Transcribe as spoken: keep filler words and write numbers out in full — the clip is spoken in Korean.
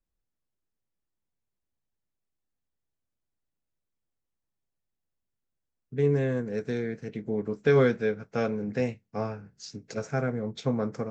우리는 애들 데리고 롯데월드 갔다 왔는데, 아, 진짜 사람이 엄청 많더라.